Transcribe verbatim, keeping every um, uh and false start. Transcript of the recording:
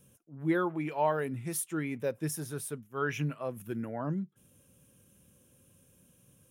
where we are in history that this is a subversion of the norm.